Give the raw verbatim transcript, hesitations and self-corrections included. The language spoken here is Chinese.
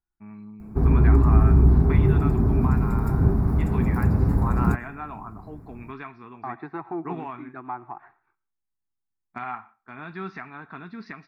嗯，怎么讲，很肥的那种动漫啊，一堆女孩子喜欢啊，那种很后宫的这样子的东西啊，就是后宫系的漫画啊，可能就想，可能就想